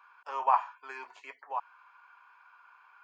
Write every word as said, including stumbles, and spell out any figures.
เออว่ะลืมคิดว่ะ